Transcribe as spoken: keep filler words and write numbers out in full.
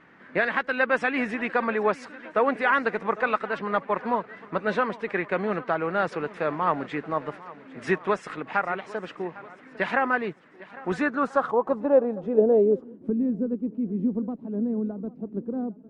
يعني حتى اللي لاباس عليه يزيد يكمل يوسخ. تو انت عندك تبارك الله قداش من ابورتمون، ما تنجمش تكري كاميون بتاع الناس ولا تفاهم معاهم وتجي تنظف تزيد توسخ البحر على حساب شكون؟ حرام عليه. وزيد له سخ وقت الدراري الجيل هنا في الليل زاد كيف كيف يجيو في البطحه لهنا واللعبات تحط لك رهب